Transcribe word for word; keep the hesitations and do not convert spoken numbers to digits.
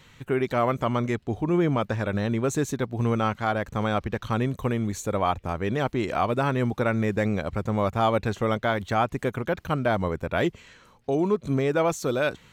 ක්‍රීඩිකාවන් තමන්ගේ පුහුණුවීම අතහැරන නිවසේ සිට පුහුණු වන ආකාරයක් තමයි අපිට කනින් කොනින් විස්තර වාර්තා වෙන්නේ. අපි අවධානය යොමු කරන්නේ දැන් ප්‍රථම වතාවට ශ්‍රී ලංකා ජාතික ක්‍රිකට් කණ්ඩායම වෙතටයි. ඔවුනුත් මේ දවස්වල